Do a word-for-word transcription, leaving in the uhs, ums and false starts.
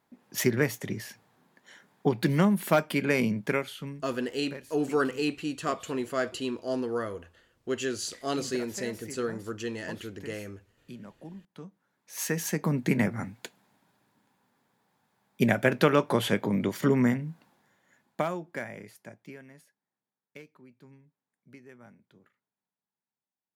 Silvestris. Ut non facile introrsum of an A over an A P top twenty-five team on the road, which is honestly insane considering Virginia entered the game. In occulto sese continevant. In aperto loco secundum flumen, paucae stationes equitum videbantur.